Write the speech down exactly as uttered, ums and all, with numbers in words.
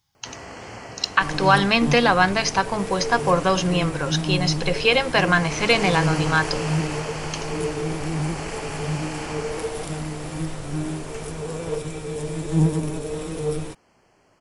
Actualmente la banda está compuesta por dos miembros, quienes prefieren permanecer en el anonimato.